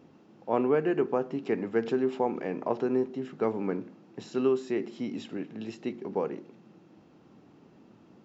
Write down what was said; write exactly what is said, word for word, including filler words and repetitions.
on whether the party can eventually form an alternative government Mister Low said he is realistic about IT